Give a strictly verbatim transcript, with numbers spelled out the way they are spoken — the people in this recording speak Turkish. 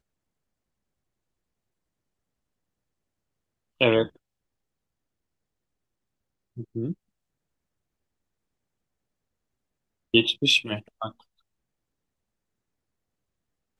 Evet. Hı hı. Geçmiş mi? Bak.